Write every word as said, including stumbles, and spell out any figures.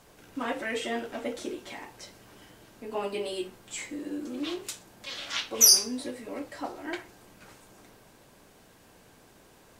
my version of a kitty cat. You're going to need two balloons of your color.